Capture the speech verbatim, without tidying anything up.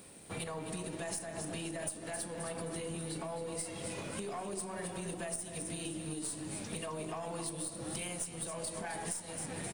you know, be the best I can be. That's that's what Michael did. He was always he always wanted to be the best he could be. He was, you know, he always was dancing. He was always practicing.